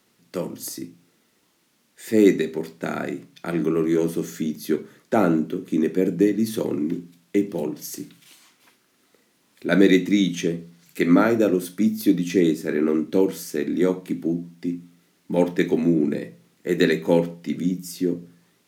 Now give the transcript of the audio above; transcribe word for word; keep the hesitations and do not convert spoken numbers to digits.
tolsi. Fede portai al glorioso uffizio, tanto chi ne perdè i sonni e i polsi. La meretrice, che mai dall'ospizio di Cesare non torse gli occhi putti, morte comune e delle corti vizio,